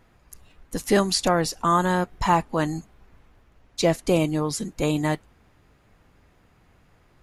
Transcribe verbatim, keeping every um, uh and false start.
The film stars Anna Paquin, Jeff Daniels and Dana